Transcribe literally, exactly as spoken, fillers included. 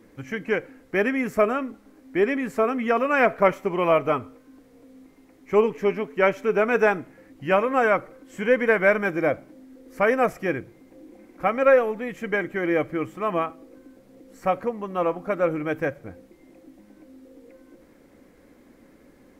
Çünkü benim insanım, benim insanım yalın ayak kaçtı buralardan. Çoluk çocuk yaşlı demeden yalın ayak süre bile vermediler. Sayın askerim, kameraya olduğu için belki öyle yapıyorsun ama sakın bunlara bu kadar hürmet etme.